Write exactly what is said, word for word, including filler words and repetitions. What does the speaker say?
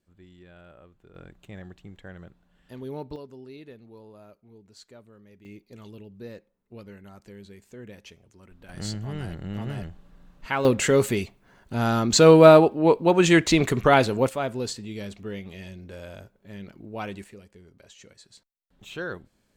the uh, of the Can-Am Team Tournament. And we won't blow the lead, and we'll uh, we'll discover maybe in a little bit whether or not there is a third etching of Loaded Dice mm-hmm, on that mm-hmm. on that hallowed trophy. Um, so, uh, w- what was your team comprised of? What five lists did you guys bring, and uh, and why did you feel like they were the best choices? Sure.